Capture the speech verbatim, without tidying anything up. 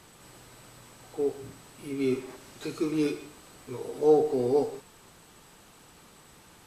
こう指手首の方向を